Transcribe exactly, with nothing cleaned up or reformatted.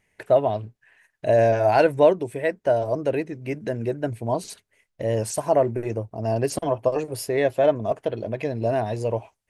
طبعا. آه عارف برضو في حته اندر ريتد جدا جدا في مصر، آه الصحراء البيضاء. انا لسه ما رحتهاش، بس هي فعلا من اكتر الاماكن اللي انا عايز اروحها.